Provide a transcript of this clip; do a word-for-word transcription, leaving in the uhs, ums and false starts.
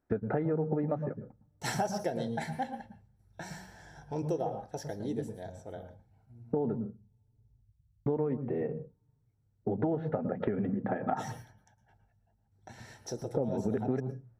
絶対喜びますよ。確かに本当だ、確かにいいですね、それ。そうです。驚いて、おどうしたんだ急にみたいなちょっと友達の話